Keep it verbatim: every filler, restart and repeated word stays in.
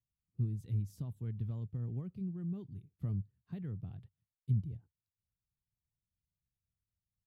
who is a software developer working remotely from Hyderabad, India.